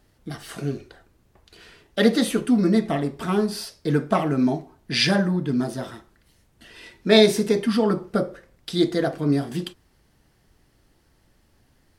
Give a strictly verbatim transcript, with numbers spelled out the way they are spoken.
la Fronde. Elle était surtout menée par les princes et le Parlement, jaloux de Mazarin. Mais c'était toujours le peuple qui était la première victime.